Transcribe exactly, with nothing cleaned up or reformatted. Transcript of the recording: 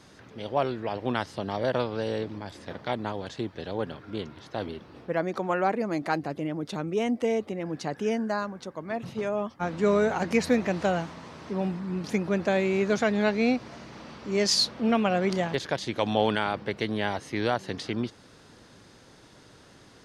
Igual alguna zona verde más cercana o así, pero bueno, bien, está bien. Pero a mí como el barrio me encanta, tiene mucho ambiente, tiene mucha tienda, mucho comercio. Yo aquí estoy encantada, llevo cincuenta y dos años aquí y es una maravilla. Es casi como una pequeña ciudad en sí misma.